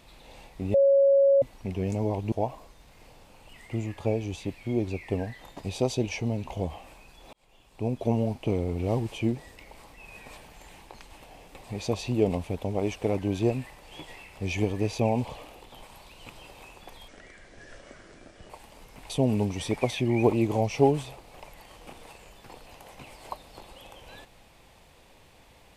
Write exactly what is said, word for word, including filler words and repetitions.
Il, y a... il doit y en avoir deux, trois, douze ou treize, je sais plus exactement. Et ça c'est le chemin de croix. Donc on monte là au-dessus. Et ça sillonne en fait. On va aller jusqu'à la deuxième. Et je vais redescendre. Sombre, donc je sais pas si vous voyez grand chose.